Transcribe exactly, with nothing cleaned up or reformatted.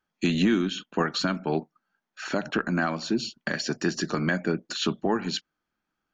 He used, for example, factor analysis, a statistical method, to support his